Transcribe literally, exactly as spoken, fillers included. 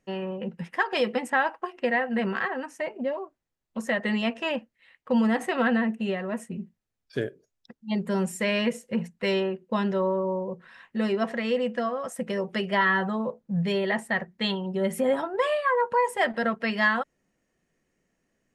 un pescado que yo pensaba pues que era de mar, no sé, yo, o sea, tenía que como una semana aquí, algo así. Sí. Y entonces, este, cuando lo iba a freír y todo, se quedó pegado de la sartén. Yo decía, Dios mío, no puede ser, pero pegado